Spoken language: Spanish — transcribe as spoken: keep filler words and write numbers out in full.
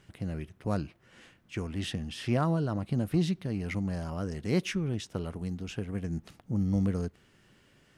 máquina virtual. Yo licenciaba la máquina física y eso me daba derechos a instalar Windows Server en un número de